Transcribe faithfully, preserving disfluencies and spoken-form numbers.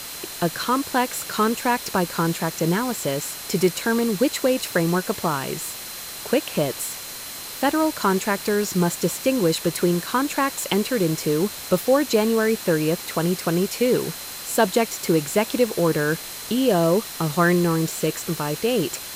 a complex contract-by-contract analysis to determine which wage framework applies. Quick hits. Federal contractors must distinguish between contracts entered into before January thirtieth, twenty twenty-two, subject to Executive Order E O one nine six five eight,